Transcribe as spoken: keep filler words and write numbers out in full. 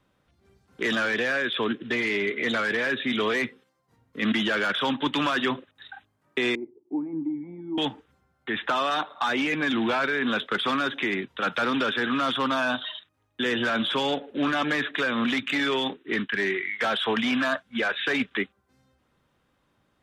en la vereda de, Sol, de, en la vereda de Siloé, en Villagarzón, Putumayo, eh, un individuo que estaba ahí en el lugar, en las personas que trataron de hacer una zona, les lanzó una mezcla de un líquido entre gasolina y aceite.